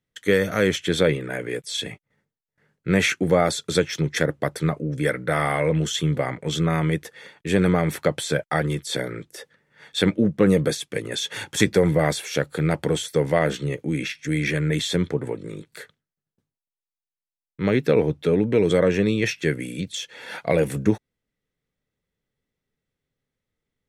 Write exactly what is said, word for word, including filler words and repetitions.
a ještě za jiné věci. Než u vás začnu čerpat na úvěr dál, musím vám oznámit, že nemám v kapse ani cent. Jsem úplně bez peněz, přitom vás však naprosto vážně ujišťuji, že nejsem podvodník. Majitel hotelu byl zaražený ještě víc, ale v duchu